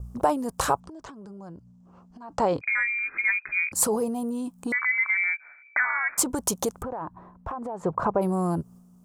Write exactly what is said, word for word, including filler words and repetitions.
बायनो थाबनो थांदोंमोन, नाथाय सौहैनायनि गासिबो टिकेटफोरा फानजाजोबखाबायमोन।